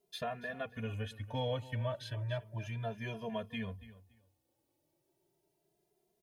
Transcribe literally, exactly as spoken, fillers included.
σαν ένα πυροσβεστικό όχημα σε μια κουζίνα δύο δωματίων.